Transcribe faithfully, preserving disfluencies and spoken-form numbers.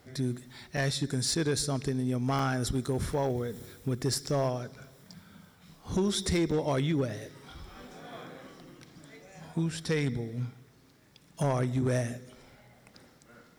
to ask you to consider something in your mind as we go forward with this thought. Whose table are you at? Whose table are you at?